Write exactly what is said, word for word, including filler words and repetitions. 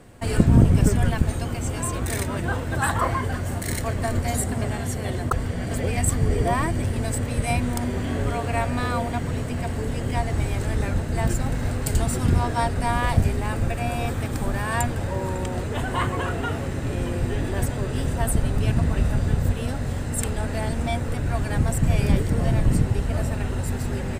Mayor comunicación, lamento que sea así, pero bueno, lo importante es caminar hacia adelante. Nos pide seguridad y nos piden un programa, una política pública de mediano y largo plazo que no solo abata el hambre temporal o, o eh, las cobijas en invierno, por ejemplo el frío, sino realmente programas que ayuden a los indígenas a reconocer su dignidad.